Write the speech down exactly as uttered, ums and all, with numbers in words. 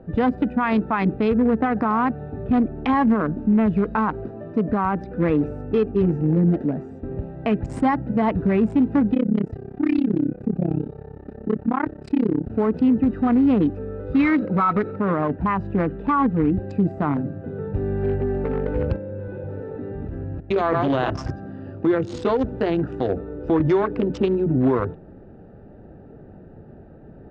just to try and find favor with our God, can ever measure up to God's grace. It is limitless. Accept that grace and forgiveness freely today. With Mark two, fourteen through twenty-eight, here's Robert Furrow, pastor of Calvary, Tucson. We are blessed. We are so thankful for your continued work